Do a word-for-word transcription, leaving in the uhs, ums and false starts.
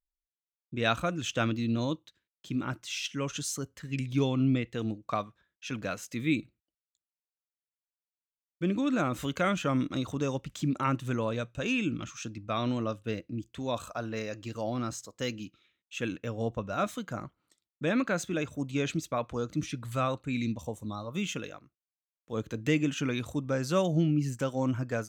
ביחד לשתי המדינות כמעט שלושה עשר טריליון מטר מורכב של גז טבעי. בניגוד לאפריקה, שם האיחוד האירופי כמעט ולא היה פעיל, משהו שדיברנו עליו בניתוח על הגירעון האסטרטגי של אירופה באפריקה, בעמק הכספי לאיחוד יש מספר פרויקטים שכבר פעילים בחוף המערבי של הים. פרויקט הדגל של האיחוד באזור הוא מסדרון הגז